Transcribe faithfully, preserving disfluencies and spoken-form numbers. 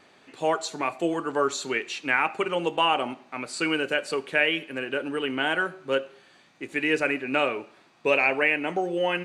parts for my forward reverse switch. Now I put it on the bottom. I'm assuming that that's okay and that it doesn't really matter, but if it is, I need to know. But I ran number one